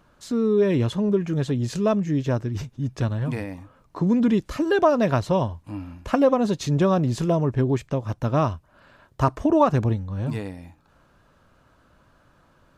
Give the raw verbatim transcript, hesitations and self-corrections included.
하마스의 여성들 중에서 이슬람주의자들이 있잖아요. 네. 그분들이 탈레반에 가서 음. 탈레반에서 진정한 이슬람을 배우고 싶다고 갔다가 다 포로가 돼버린 거예요. 네.